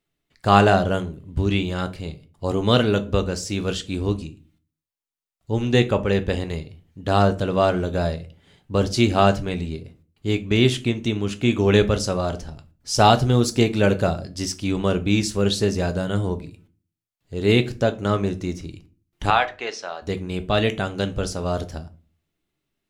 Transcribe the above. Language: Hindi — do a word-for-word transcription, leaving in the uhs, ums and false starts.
काला रंग, बुरी आंखें और उम्र लगभग अस्सी वर्ष की होगी। उम्दे कपड़े पहने, ढाल तलवार लगाए, बर्छी हाथ में लिए एक बेशकीमती मुश्की घोड़े पर सवार था। साथ में उसके एक लड़का जिसकी उम्र बीस वर्ष से ज्यादा न होगी। रेख तक न मिलती थी। ठाठ के साथ एक नेपाली टांगन पर सवार था।